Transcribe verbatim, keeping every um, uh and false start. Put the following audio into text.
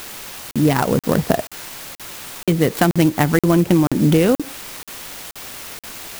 Yeah, it was worth it. Is it something everyone can learn to do?